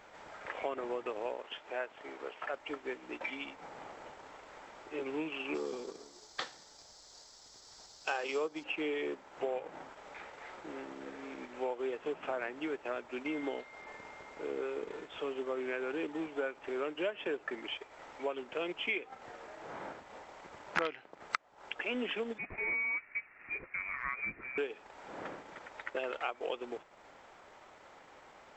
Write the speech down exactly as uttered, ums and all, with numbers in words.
خانواده ها چه تأثیر بر سبک زندگی. امروز اعیادی که با واقعیت فرهنگی و تمدنی ما سازگاری نداره امروز در تهران جشن گرفته میشه. والنتاین چیه؟ بله. این نشون میده در ابعاد مختلف